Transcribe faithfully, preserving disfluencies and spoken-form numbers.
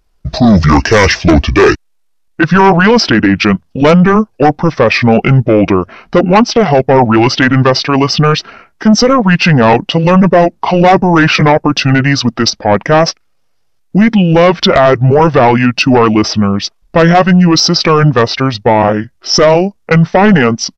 Improve your cash flow today. If you're a real estate agent, lender, or professional in Boulder that wants to help our real estate investor listeners, consider reaching out to learn about collaboration opportunities with this podcast. We'd love to add more value to our listeners by having you assist our investors buy, sell, and finance